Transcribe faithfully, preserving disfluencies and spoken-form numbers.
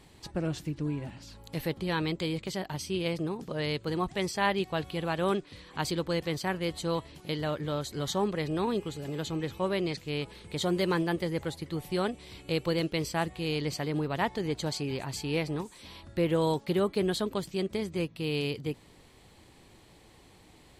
prostituidas. Efectivamente, y es que así es, ¿no? Podemos pensar, y cualquier varón así lo puede pensar, de hecho los, los hombres, ¿no? Incluso también los hombres jóvenes que, que son demandantes de prostitución eh, pueden pensar que les sale muy barato, y de hecho así, así es, ¿no? Pero creo que no son conscientes de que... De